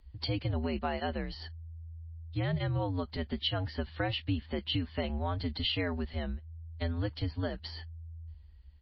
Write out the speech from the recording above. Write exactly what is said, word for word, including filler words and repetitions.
taken away by others. Yan Mo looked at the chunks of fresh beef that Zhu Feng wanted to share with him, and licked his lips.